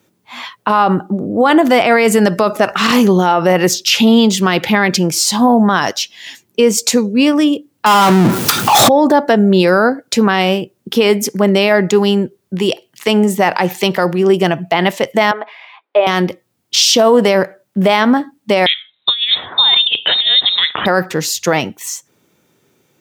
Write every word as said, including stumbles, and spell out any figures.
Um, one of the areas in the book that I love that has changed my parenting so much is to really um, hold up a mirror to my kids when they are doing the things that I think are really going to benefit them, and show their them their character strengths.